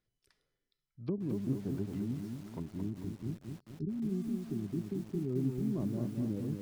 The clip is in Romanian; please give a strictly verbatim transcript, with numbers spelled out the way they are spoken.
Domnul Ducă de Ghiz, continuu cu în prima mea tinere,